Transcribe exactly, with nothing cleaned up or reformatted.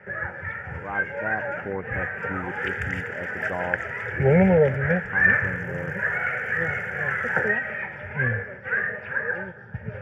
A lot of that, of course, has to do with issues at the golf. Time frame there.